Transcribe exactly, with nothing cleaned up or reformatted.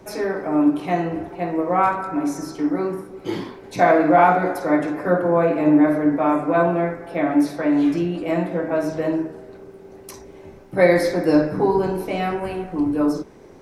Um, Ken, Ken LaRock, my sister Ruth, Charlie Roberts, Roger Kerboy, and Reverend Bob Wellner, Karen's friend Dee, and her husband. Prayers for the Poulin family, who goes